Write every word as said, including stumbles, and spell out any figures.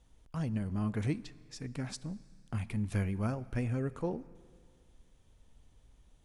"I know Marguerite," said Gaston. "I can very well pay her a call."